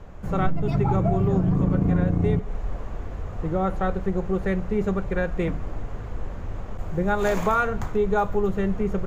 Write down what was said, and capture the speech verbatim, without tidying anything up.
seratus tiga puluh sobat kreatif, seratus tiga puluh sentimeter sobat kreatif, dengan lebar tiga puluh sentimeter sobat